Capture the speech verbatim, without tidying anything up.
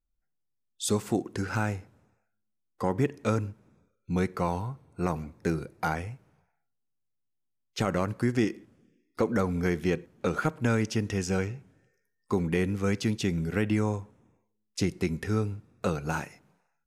Số phụ thứ hai: có biết ơn mới có lòng từ ái. Chào đón quý vị, cộng đồng người Việt ở khắp nơi trên thế giới, cùng đến với chương trình radio Chỉ Tình Thương Ở Lại